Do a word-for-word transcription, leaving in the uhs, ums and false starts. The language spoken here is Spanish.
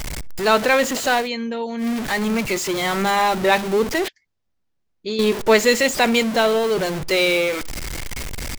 La otra vez estaba viendo un anime que se llama Black Butter. Y pues ese está ambientado durante